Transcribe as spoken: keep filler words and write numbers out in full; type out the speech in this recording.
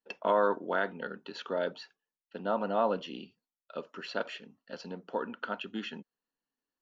R. Wagner describes phenomenology of perception as an important contribution.